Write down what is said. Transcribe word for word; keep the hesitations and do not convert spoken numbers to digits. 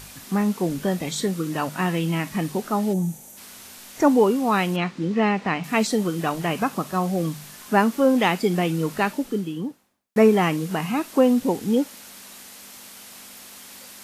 mang cùng tên tại sân vận động Arena thành phố Cao Hùng. Trong buổi hòa nhạc diễn ra tại hai sân vận động Đài Bắc và Cao Hùng, Vạn Phương đã trình bày nhiều ca khúc kinh điển. Đây là những bài hát quen thuộc nhất